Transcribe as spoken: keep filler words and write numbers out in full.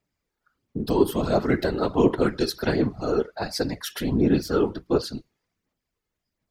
Those who have written about her describe her as an extremely reserved person.